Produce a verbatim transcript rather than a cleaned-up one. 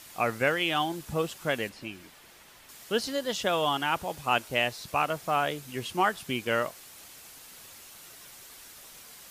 our very own post-credit scene. Listen to the show on Apple Podcasts, Spotify, your smart speaker,